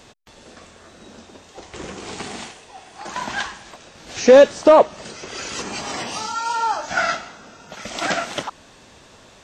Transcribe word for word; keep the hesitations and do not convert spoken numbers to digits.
Shit, stop!